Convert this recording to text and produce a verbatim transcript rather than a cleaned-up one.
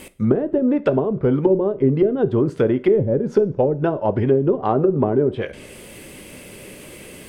મેં તેમની તમામ ફિલ્મોમાં ઇન્ડિયાના જોન્સ તરીકે હેરિસન ફોર્ડના અભિનયનો આનંદ માણ્યો છે.